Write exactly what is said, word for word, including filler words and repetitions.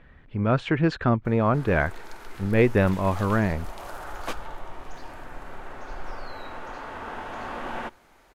He mustered his company on deck and made them a harangue.